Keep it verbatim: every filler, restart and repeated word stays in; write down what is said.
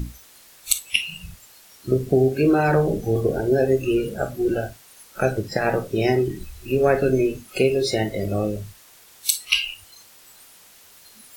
Lupu gimaro buto anywagigi abula ka gicato pien giwaco ni kelo cente loyo.